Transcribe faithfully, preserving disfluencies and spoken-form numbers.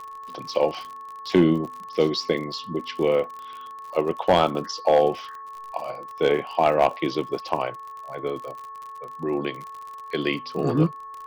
evidence of to those things which were uh, requirements of uh, the hierarchies of the time, either the, the ruling elite or mm-hmm. the